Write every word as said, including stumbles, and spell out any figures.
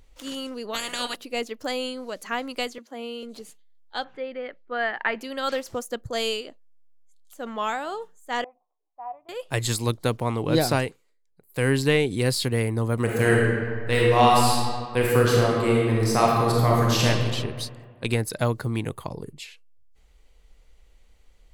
We want to know what you guys are playing, what time you guys are playing. Just update it. But I do know they're supposed to play tomorrow, Saturday. Saturday. I just looked up on the website. Yeah. Thursday, yesterday, November third, they lost their first round game in the South Coast Conference Championships against El Camino College.